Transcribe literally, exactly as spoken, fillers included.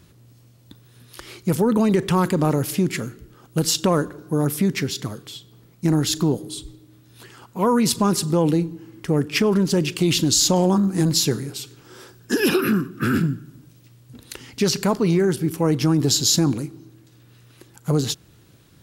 If we're going to talk about our future, let's start where our future starts, in our schools. Our responsibility to our children's education is solemn and serious. Just a couple of years before I joined this assembly, I was